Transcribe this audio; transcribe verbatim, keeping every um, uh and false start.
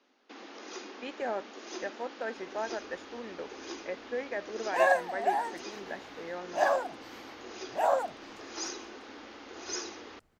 Videot ja fotosid vaadates tundub, et kõige turvalisem valik see kindlasti ei olnud.